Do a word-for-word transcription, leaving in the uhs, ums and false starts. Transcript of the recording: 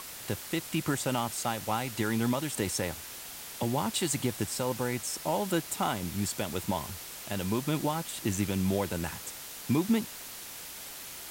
to fifty percent off site-wide during their Mother's Day sale. A watch is a gift that celebrates all the time you spent with Mom, and a Movement watch is even more than that. Movement